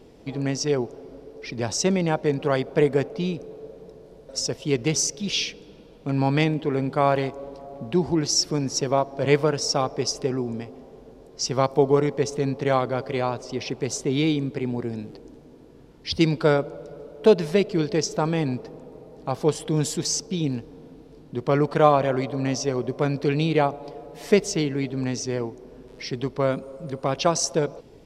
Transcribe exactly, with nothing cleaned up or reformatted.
lui Dumnezeu și de asemenea pentru a-i pregăti să fie deschiși în momentul în care Duhul Sfânt se va revărsa peste lume, se va pogorî peste întreaga creație și peste ei în primul rând. Știm că tot Vechiul Testament a fost un suspin după lucrarea lui Dumnezeu, după întâlnirea feței lui Dumnezeu și după, după această